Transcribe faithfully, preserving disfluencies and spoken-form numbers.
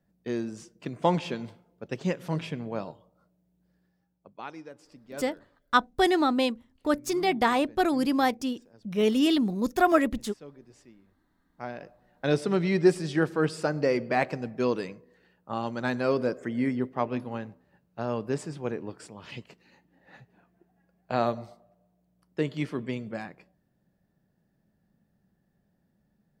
is can function, but they can't function well. A body that's together. അപ്പനും അമ്മയും കൊച്ചിന്റെ diaper ഊരിമാറ്റി ഗലിയിൽ മൂത്രമൊഴിപ്പിച്ചു. I know some of you, this is your first Sunday back in the building. Um, and I know that for you, you're probably going, oh, this is what it looks like. Um, thank you for being back.